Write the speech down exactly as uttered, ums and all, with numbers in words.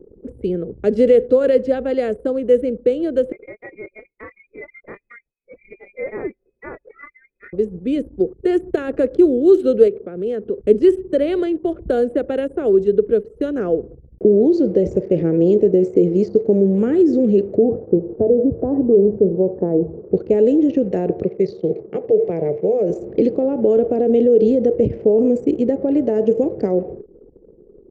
ensino. A diretora de avaliação e desempenho da Bispo destaca que o uso do equipamento é de extrema importância para a saúde do profissional. O uso dessa ferramenta deve ser visto como mais um recurso para evitar doenças vocais, porque além de ajudar o professor a poupar a voz, ele colabora para a melhoria da performance e da qualidade vocal.